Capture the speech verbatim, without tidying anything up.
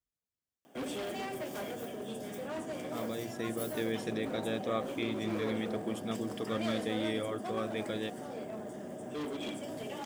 हाँ भाई सही बात है। वैसे देखा जाए तो आपकी ज़िंदगी में तो कुछ ना कुछ तो करना ही चाहिए, और तो और देखा जाए